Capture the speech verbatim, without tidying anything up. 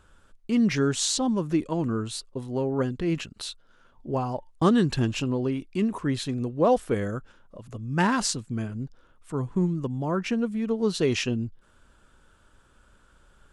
injure some of the owners of low-rent agents, while unintentionally increasing the welfare of the mass of men for whom the margin of utilization